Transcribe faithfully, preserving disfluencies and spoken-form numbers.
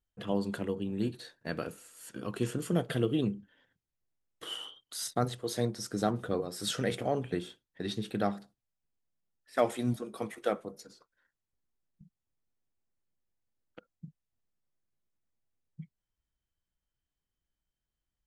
tausend Kalorien liegt. Ja, aber f- okay, fünfhundert Kalorien. zwanzig Prozent des Gesamtkörpers. Das ist schon echt ordentlich. Hätte ich nicht gedacht. Ist ja auch wie so ein Computerprozess.